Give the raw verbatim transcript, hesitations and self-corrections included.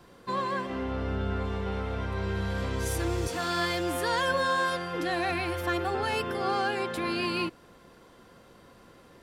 Sometimes I wonder if I'm awake or dreaming.